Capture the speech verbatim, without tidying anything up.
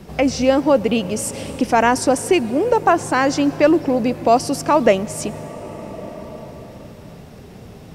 É Jean Rodrigues, que fará sua segunda passagem pelo clube Poços Caldense.